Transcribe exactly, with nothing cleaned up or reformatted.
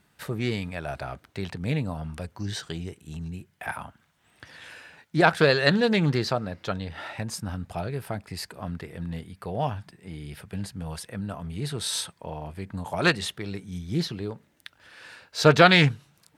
forvirring, eller der er delte meninger om, hvad Guds rige egentlig er. I aktuel anledning, det er sådan, at Johnny Hansen, han prædikede faktisk om det emne i går, i forbindelse med vores emne om Jesus, og hvilken rolle det spiller i Jesu liv. Så Johnny,